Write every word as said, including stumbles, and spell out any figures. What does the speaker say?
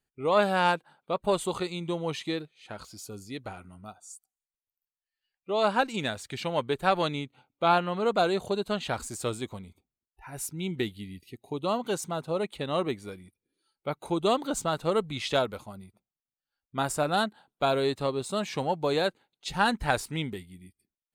راه حل و پاسخ این دو مشکل شخصی سازی برنامه است. راه حل این است که شما بتوانید برنامه را برای خودتان شخصی سازی کنید. تصمیم بگیرید که کدام قسمت‌ها را کنار بگذارید و کدام قسمت‌ها را بیشتر بخوانید. مثلا برای تابستان شما باید چند تصمیم بگیرید.